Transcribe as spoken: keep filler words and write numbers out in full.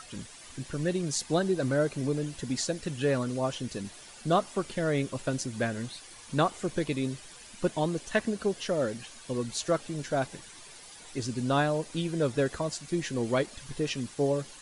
in permitting splendid American women to be sent to jail in Washington, not for carrying offensive banners, not for picketing, but on the technical charge of obstructing traffic, is a denial even of their constitutional right to petition for